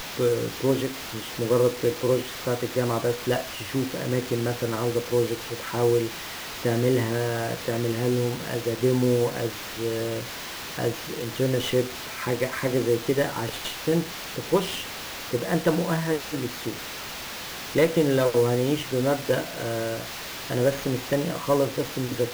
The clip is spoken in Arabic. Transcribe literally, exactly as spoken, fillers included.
بروجكت، مش مجرد البروجكت بتاعت الجامعة بس، لا تشوف اماكن مثلا عاوزة بروجكت وتحاول تعملها تعملها لهم از ديمو از از انترنشيب، حاجة حاجة زي كده عشان تخش تبقى انت مؤهل للسوق. لكن لو هنعيش بمبدأ آه انا بس مستني اخلص بس